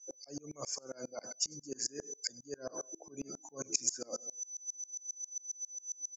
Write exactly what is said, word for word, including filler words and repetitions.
ayo mafaranga atigeze agera kuri konti zawe